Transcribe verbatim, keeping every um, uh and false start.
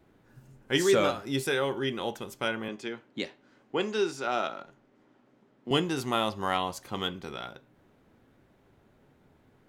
Are you reading? So, the, you said oh, reading Ultimate Spider-Man too? Yeah. When does uh, when does Miles Morales come into that?